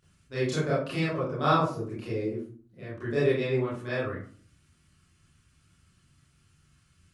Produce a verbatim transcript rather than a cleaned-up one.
They took up camp at the mouth of the cave and prevented anyone from entering.